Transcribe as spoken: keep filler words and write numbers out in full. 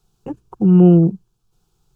Es como